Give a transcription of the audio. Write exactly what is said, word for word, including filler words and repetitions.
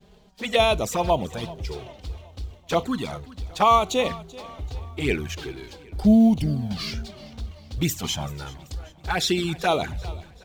Figyeld a szavamot, egy csó. Csak ugyan? Csácse? Élősködő. Kúdús. Biztosan nem. Esítele?